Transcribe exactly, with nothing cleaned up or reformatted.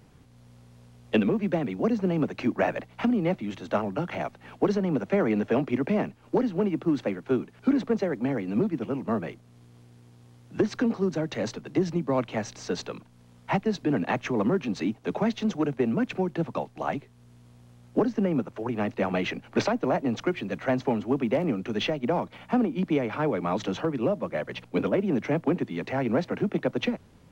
In the movie Bambi, what is the name of the cute rabbit? How many nephews does Donald Duck have? What is the name of the fairy in the film Peter Pan? What is Winnie the Pooh's favorite food? Who does Prince Eric marry in the movie The Little Mermaid? This concludes our test of the Disney broadcast system. Had this been an actual emergency, the questions would have been much more difficult, like, what is the name of the forty-ninth Dalmatian? Recite the Latin inscription that transforms Wilby Daniel into the Shaggy Dog. How many E P A highway miles does Herbie the Love Bug average? When the Lady and the Tramp went to the Italian restaurant, who picked up the check?